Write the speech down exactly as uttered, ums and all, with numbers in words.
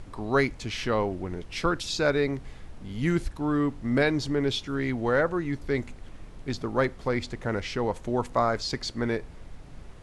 great to show in a church setting, youth group, men's ministry, wherever you think is the right place to kind of show a four, five, six minute